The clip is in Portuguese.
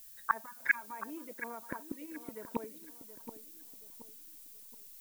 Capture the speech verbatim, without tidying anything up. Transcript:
Aí vai ficar, vai rir, depois vai ficar triste, depois...